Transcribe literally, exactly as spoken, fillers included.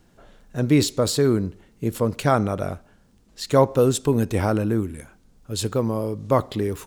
en viss person ifrån Kanada skapar ursprunget till Halleluja. Och så kommer Buckley och